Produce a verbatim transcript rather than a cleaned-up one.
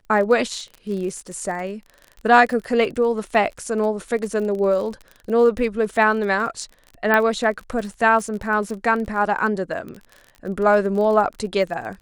"I wish," he used to say, "that I could collect all the facts and all the figures in the world, and all the people who found them out, and I wish I could put a thousand pounds of gunpowder under them, and blow them all up together.